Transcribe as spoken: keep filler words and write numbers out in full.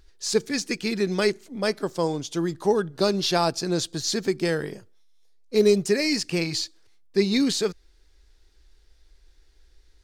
sophisticated mic- microphones to record gunshots in a specific area. And in today's case, the use of